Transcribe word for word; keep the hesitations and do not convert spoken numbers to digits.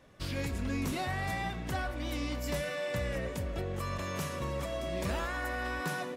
Жить